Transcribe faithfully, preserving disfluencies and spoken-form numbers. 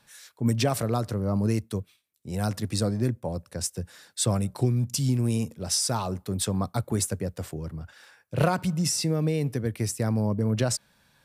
come già fra l'altro avevamo detto in altri episodi del podcast, Sony continui l'assalto insomma a questa piattaforma. Rapidissimamente, perché stiamo abbiamo già